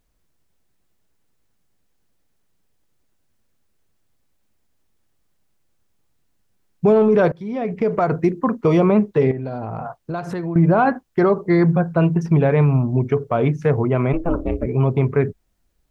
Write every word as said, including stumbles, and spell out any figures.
Bueno, mira, aquí hay que partir porque obviamente la, la seguridad creo que es bastante similar en muchos países, obviamente, uno siempre